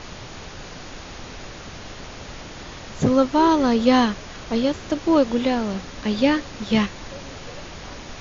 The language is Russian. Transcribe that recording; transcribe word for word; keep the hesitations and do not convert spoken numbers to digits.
Целовала я, а я с тобой гуляла, а я, я.